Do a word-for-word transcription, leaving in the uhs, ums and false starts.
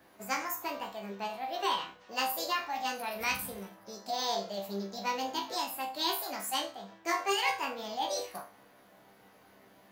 nos damos cuenta que don Pedro Rivera la sigue apoyando al máximo y que él definitivamente piensa que es inocente. Don Pedro también le dijo